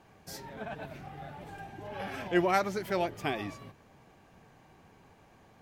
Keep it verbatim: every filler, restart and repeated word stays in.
How does it feel like tatties?